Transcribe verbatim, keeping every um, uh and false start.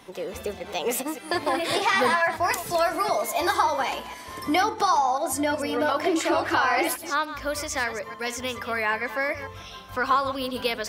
do stupid things. We have our fourth floor rules in the hallway. No balls, no remote, remote control cars. Tom Kosis, our re resident choreographer, for Halloween he gave us